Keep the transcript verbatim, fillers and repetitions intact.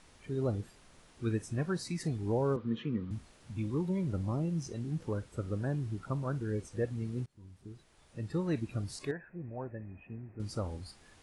True life, with its never-ceasing roar of machinery, bewildering the minds and intellects of the men who come under its deadening influences, until they become scarcely more than machines themselves,